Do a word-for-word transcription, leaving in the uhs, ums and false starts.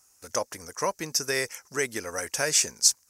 adopting the crop into their regular rotations.